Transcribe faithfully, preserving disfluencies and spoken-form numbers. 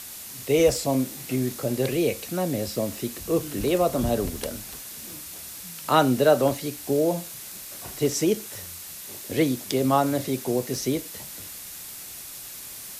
det som Gud kunde räkna med som fick uppleva de här orden. Andra, de fick gå till sitt. Rikemannen fick gå till sitt.